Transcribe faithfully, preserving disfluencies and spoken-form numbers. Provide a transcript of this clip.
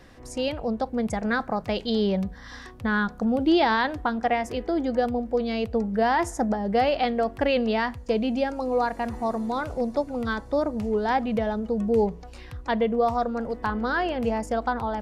untuk mencerna protein. Nah, kemudian pankreas itu juga mempunyai tugas sebagai endokrin ya. Jadi dia mengeluarkan hormon untuk mengatur gula di dalam tubuh. Ada dua hormon utama yang dihasilkan oleh